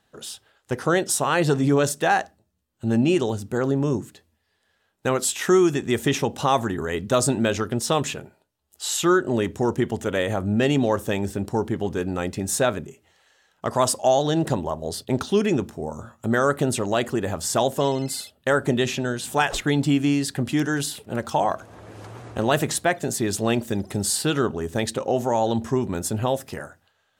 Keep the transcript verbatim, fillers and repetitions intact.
the current size of the U S debt, and the needle has barely moved. Now, it's true that the official poverty rate doesn't measure consumption. Certainly, poor people today have many more things than poor people did in nineteen seventy. Across all income levels, including the poor, Americans are likely to have cell phones, air conditioners, flat-screen T Vs, computers, and a car. And life expectancy has lengthened considerably thanks to overall improvements in healthcare.